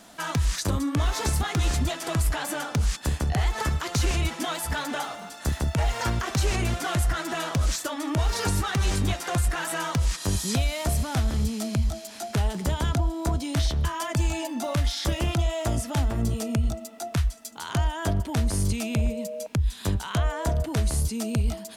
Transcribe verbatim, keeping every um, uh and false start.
Что можешь звонить мне, кто сказал? Это очередной скандал. Это очередной скандал. Что можешь звонить мне, кто сказал? Не звони, когда будешь один, больше не звони. Отпусти, отпусти.